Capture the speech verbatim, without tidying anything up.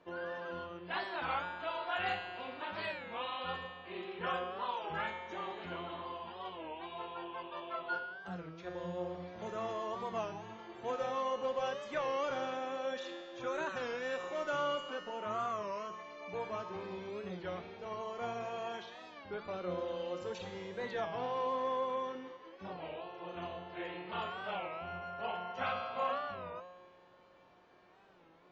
دست جامعه امت ما ایران آمد جامعه هر که با خدا بود خدا بود یارش شرح خدا سپرد بود و نگهدارش به فراز و شیب جهان تو با خدا پیمان دار محکم کن